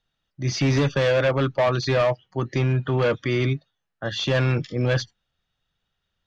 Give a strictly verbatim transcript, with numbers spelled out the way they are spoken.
This is a favorable policy of Putin to appeal Russian investment.